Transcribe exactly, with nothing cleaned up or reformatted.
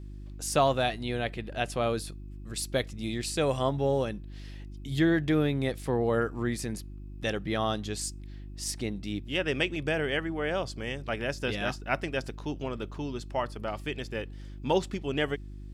saw that in you, and I could. That's why I always respected you. You're so humble, and you're doing it for reasons that are beyond just skin deep. Yeah, they make me better everywhere else, man. Like that's, that's, yeah. that's I think that's the cool one of the coolest parts about fitness that most people never